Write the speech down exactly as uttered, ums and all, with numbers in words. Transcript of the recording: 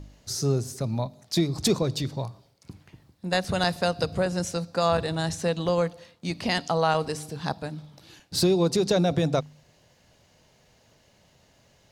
是什么？最最后一句话。And that's when I felt the presence of God, and I said, Lord, you can't allow this to happen. 所以我就在那边的。